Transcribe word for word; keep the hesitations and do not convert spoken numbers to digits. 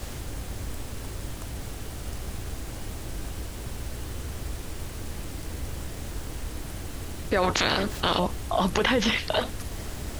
标准啊，哦，不太简单。